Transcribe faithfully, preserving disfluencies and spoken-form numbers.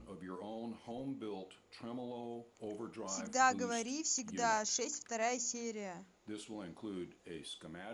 Всегда говори всегда, шесть, вторая серия.